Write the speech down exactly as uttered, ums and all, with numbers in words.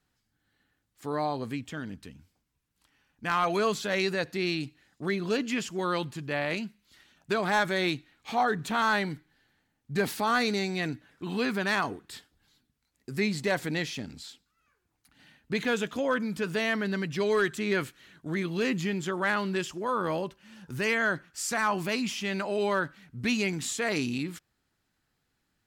for all of eternity. Now, I will say that the religious world today, they'll have a hard time defining and living out these definitions. Because according to them and the majority of religions around this world, their salvation or being saved